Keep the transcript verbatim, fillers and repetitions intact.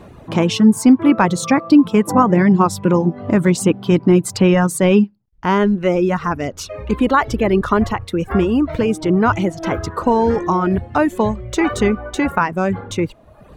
simply by distracting kids while they're in hospital. Every sick kid needs T L C. And there you have it. If you'd like to get in contact with me, please do not hesitate to call on oh four two two, two five oh, two three.